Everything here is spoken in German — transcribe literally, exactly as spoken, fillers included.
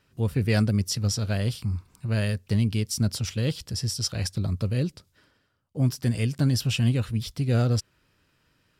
Profi werden, damit sie was erreichen. Weil denen geht es nicht so schlecht, das ist das reichste Land der Welt. Und den Eltern ist wahrscheinlich auch wichtiger, dass